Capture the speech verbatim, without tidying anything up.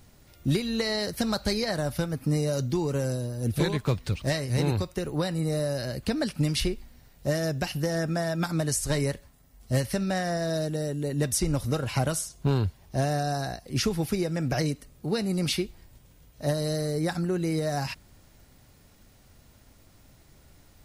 لل ثم طياره فهمتني الدور الفوق هليكوبتر اي هليكوبتر واني كملت نمشي بحذ معمل الصغير ثم لابسين خضر حرس يشوفوا فيا من بعيد واني نمشي يعملوا لي